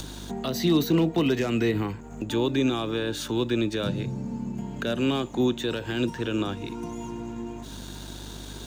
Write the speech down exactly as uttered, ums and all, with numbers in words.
ਅਸੀਂ ਉਸ ਨੂੰ ਭੁੱਲ ਜਾਂਦੇ ਹਾਂ ਜੋ ਦਿਨ ਆਵੇ ਸੋ ਦਿਨ ਜਾਹੇ, ਕਰਨਾ ਕੂਚ ਰਹਿਣ ਥਿਰ ਨਾਹੀ।